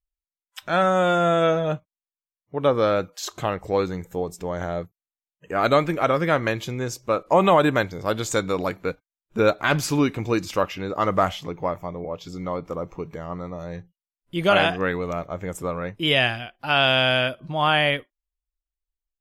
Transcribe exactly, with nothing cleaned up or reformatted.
Uh, what other just kind of closing thoughts do I have? Yeah, I don't think I don't think I mentioned this, but oh no, I did mention this. I just said that like the the absolute complete destruction is unabashedly quite fun to watch. Is a note that I put down, and I you gotta I agree with that. I think that's about right. Yeah. Uh, my